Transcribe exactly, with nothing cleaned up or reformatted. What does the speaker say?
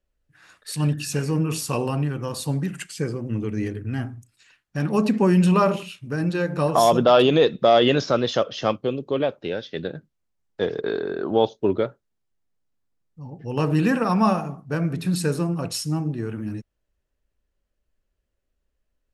Son iki sezondur sallanıyor. Daha son bir buçuk sezon mudur diyelim ne? Yani o tip oyuncular bence Abi Galatasaray daha yeni daha yeni sahne şa- şampiyonluk golü attı ya şeyde. Ee, Wolfsburg'a. olabilir ama ben bütün sezon açısından diyorum yani.